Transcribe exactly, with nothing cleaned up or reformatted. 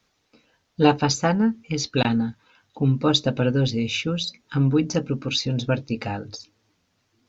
La façana és plana, composta per dos eixos amb buits de proporcions verticals.